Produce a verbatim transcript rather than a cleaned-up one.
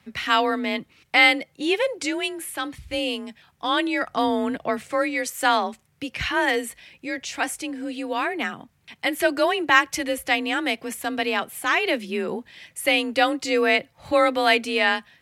empowerment, and even doing something on your own or for yourself because you're trusting who you are now. And so going back to this dynamic with somebody outside of you saying, don't do it, horrible idea,